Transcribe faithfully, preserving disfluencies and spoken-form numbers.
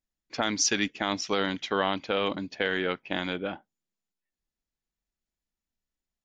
time city councillor in Toronto, Ontario, Canada.